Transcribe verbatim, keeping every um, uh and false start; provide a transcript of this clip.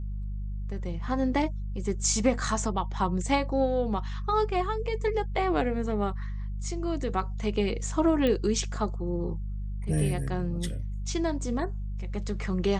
네네. 하는데 이제 집에 가서 막 밤새고 막 "아 걔 한 개 틀렸대." 막 이러면서 막 친구들 막 되게 서로를 의식하고 되게 네네. 약간 맞아요. 친하지만 약간 좀 경계하고